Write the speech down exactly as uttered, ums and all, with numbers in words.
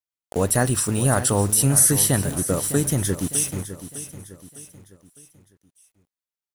国加利福尼亚州金斯县的一个非建制地区。